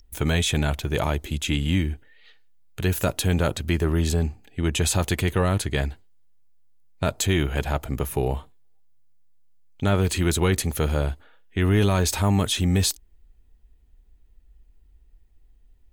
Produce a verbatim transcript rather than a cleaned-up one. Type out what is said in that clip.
information out of the I P G U, but if that turned out to be the reason, he would just have to kick her out again. That too had happened before. Now that he was waiting for her, he realized how much he missed